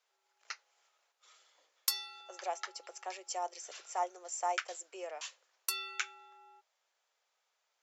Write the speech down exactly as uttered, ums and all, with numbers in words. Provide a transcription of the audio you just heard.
Здравствуйте, подскажите адрес официального сайта Сбера.